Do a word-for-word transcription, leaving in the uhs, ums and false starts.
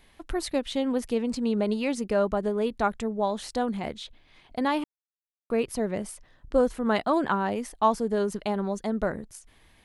A prescription was given to me many years ago by the late Doctor Walsh Stonehenge, and I have great service, both for my own eyes, also those of animals and birds.